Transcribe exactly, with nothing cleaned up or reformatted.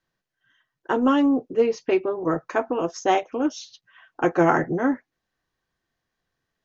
Among these people were a couple of cyclists, a gardener.